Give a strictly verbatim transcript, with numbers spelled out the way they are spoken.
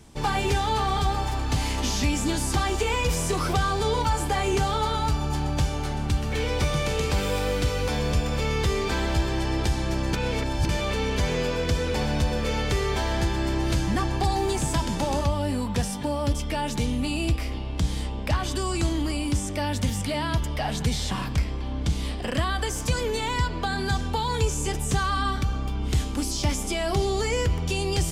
Поет, жизнью своей всю хвалу воздает. Наполни собою, Господь, каждый миг, каждую мысль, каждый взгляд, каждый шаг. Радостью неба наполни сердца, пусть счастье улыбки не